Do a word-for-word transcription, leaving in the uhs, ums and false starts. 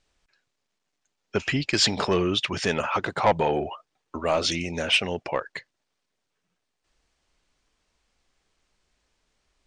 The peak is enclosed within Hakakabo-Razi National Park.